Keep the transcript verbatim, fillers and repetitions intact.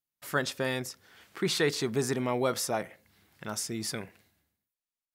French fans, appreciate you visiting my website, and I'll see you soon.